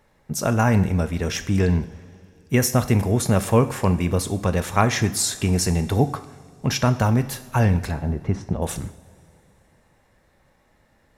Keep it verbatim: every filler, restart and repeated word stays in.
ganz allein immer wieder spielen. Erst nach dem großen Erfolg von Webers Oper Der Freischütz ging es in den Druck und stand damit allen Klarinettisten offen.